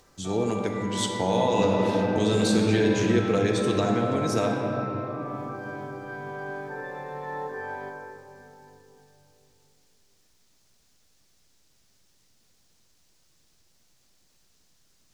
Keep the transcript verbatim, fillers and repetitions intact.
usou no tempo de escola, usa no seu dia a dia para estudar e memorizar.